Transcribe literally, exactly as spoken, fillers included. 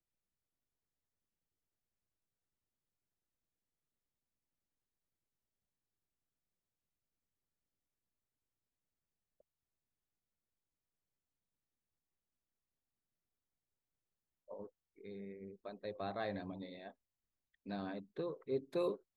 Oke, Pantai Parai namanya ya. Nah, itu itu